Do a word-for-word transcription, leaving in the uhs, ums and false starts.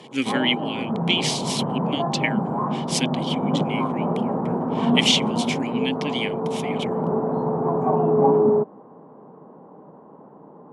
The very wild beasts would not tear her, said the huge Negro barber, if she was thrown into the amphitheatre.